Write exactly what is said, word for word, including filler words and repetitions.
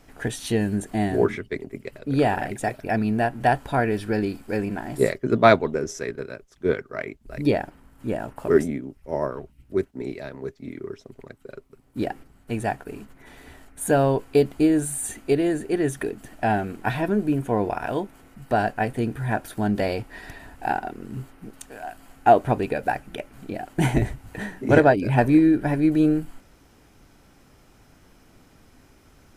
Christians and worshiping together. Yeah, right? exactly. Yeah. I mean, that, that part is really, really nice. Yeah, because the Bible does say that that's good, right? Like, yeah, yeah, of course. Where you are with me, I'm with you, or something like that. Yeah, exactly. So it is, it is, it is good. Um, I haven't been for a while, but I think perhaps one day um, I'll probably go back again. Yeah. What yeah, about you? Definitely. Have you have you been?